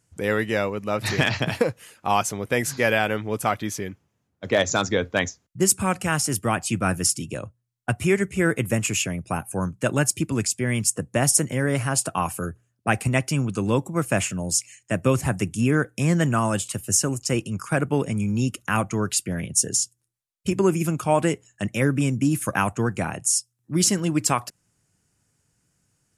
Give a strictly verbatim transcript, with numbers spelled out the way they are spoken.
There we go. Would love to. Awesome. Well, thanks again, Adam. We'll talk to you soon. Okay. Sounds good. Thanks. This podcast is brought to you by Vestigo, a peer-to-peer adventure sharing platform that lets people experience the best an area has to offer by connecting with the local professionals that both have the gear and the knowledge to facilitate incredible and unique outdoor experiences. People have even called it an Airbnb for outdoor guides. Recently, we talked